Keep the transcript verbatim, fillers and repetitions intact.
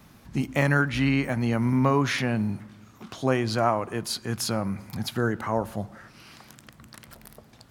the energy and the emotion plays out. It's it's um it's very powerful.